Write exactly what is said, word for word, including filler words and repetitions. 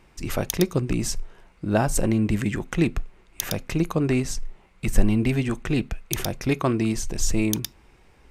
If I click on this, that's an individual clip. If I click on this, it's an individual clip. If I click on this, the same.